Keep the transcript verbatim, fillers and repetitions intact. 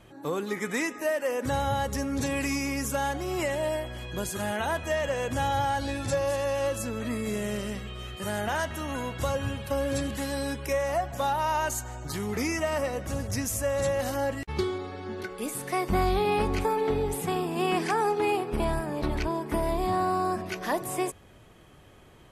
ओ लिख दी तेरे ना जिंदड़ी जानिए बस रहना तेरे नाल बेजुरिए रहना तू पल पल दिल के पास जुड़ी रहे तुझसे हर इस कदर तुमसे हमें प्यार हो गया हद से